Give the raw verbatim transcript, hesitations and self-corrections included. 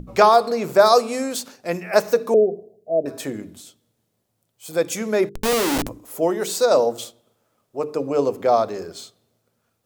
godly values and ethical attitudes, so that you may prove for yourselves what the will of God is.